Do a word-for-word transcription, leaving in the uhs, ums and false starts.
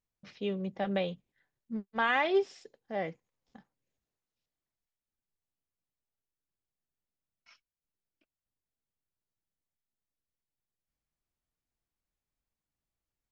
o filme também. Mas, é,